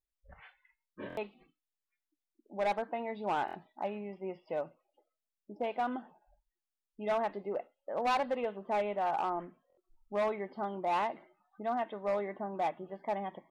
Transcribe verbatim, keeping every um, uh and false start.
Take whatever fingers you want. I use these two. You take them. You don't have to do it. A lot of videos will tell you to um, roll your tongue back. You don't have to roll your tongue back. You just kind of have to